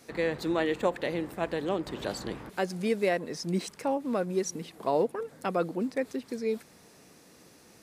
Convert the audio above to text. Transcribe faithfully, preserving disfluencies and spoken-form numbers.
Also meine Tochter hin, Vater lohnt sich das nicht. Also wir werden es nicht kaufen, weil wir es nicht brauchen. Aber grundsätzlich gesehen